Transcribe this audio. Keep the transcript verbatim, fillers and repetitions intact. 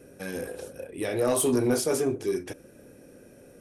يعني اقصد الناس لازم ت-